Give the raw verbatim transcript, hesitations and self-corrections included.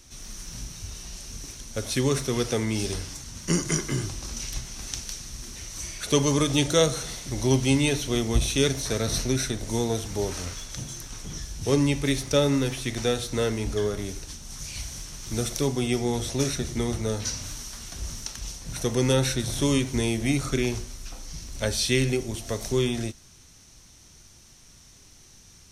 от всего, что в этом мире. Чтобы в рудниках, в глубине своего сердца расслышать голос Бога. Он непрестанно всегда с нами говорит. Но чтобы его услышать, нужно, чтобы наши суетные вихри осели, успокоились.